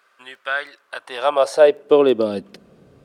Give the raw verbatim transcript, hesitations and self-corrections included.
Nu peil ha te ramassañ peurlebret.